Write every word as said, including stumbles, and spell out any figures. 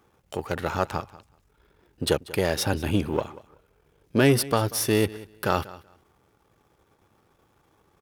کو کر رہا تھا، جبکہ ایسا نہیں ہوا۔ میں اس بات سے کافی